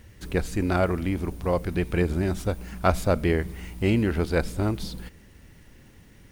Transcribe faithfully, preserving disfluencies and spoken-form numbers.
que assinaram o livro próprio de presença, a saber, Enio José Santos,